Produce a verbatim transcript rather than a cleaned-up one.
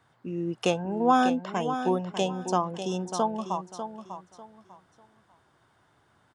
愉景灣堤畔徑撞見中學